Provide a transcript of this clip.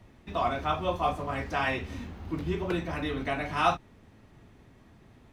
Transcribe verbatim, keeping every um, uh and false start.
ต่อนะครับเพื่อความสบายใจคุณพี่ก็บริการดีเหมือนกันนะครับ